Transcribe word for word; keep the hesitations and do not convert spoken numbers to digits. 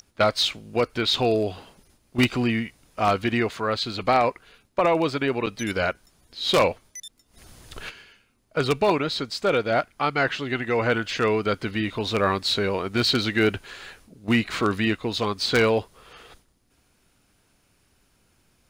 that's what this whole weekly uh, video for us is about, but I wasn't able to do that. So, as a bonus, instead of that, I'm actually going to go ahead and show that the vehicles that are on sale, and this is a good week for vehicles on sale.